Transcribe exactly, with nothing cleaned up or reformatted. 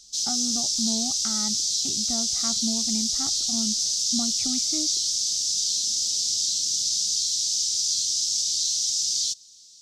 a lot more, and it does have more of an impact on my choices.